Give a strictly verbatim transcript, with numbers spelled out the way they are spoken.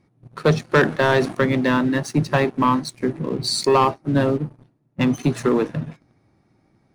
Cuthbert dies, bringing down Nessie-type monsters with Sloth Node and Petra with him.